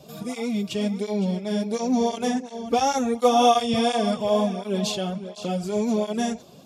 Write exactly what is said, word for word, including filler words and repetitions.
وقتی که دونه دونه برگای عمرشان خزونه